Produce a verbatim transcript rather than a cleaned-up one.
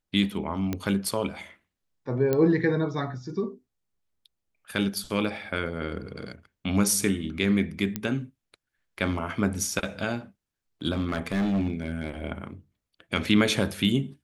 تيتو عمه خالد صالح. طب قول لي كده نبذة عن قصته. خالد صالح آه، ممثل جامد جدا. كان مع أحمد السقا لما كان آه، كان في مشهد فيه